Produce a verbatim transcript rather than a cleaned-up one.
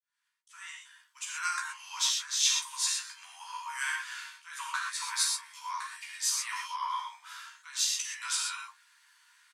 所以我觉得那跟我喜欢气球公司是不谋而合，因为最终可以成为商业化，可以去商业化，然后跟细菌那是